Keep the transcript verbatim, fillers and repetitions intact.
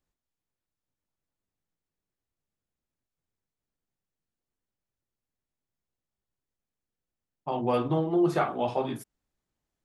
啊，我弄弄想过好几次。